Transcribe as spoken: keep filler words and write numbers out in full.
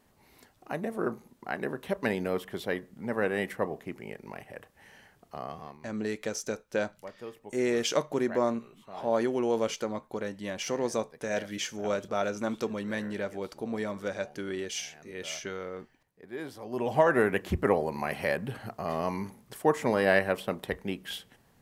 I never, I never kept many notes because I never had any trouble keeping it in my head. Um, emlékeztette, és akkoriban, ha jól olvastam, akkor egy ilyen sorozatterv is volt, bár ez nem tudom, hogy mennyire volt komolyan vehető, és... és It is a little harder to keep it all in my head. Um, fortunately, I have some techniques